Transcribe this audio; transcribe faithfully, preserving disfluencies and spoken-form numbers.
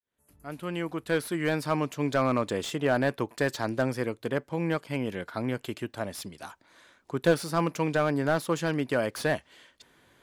안토니오 구테르스 유엔 사무총장은 어제 시리아 내 독재 잔당 세력들의 폭력 행위를 강력히 규탄했습니다. 구테르스 사무총장은 이날 소셜미디어 X에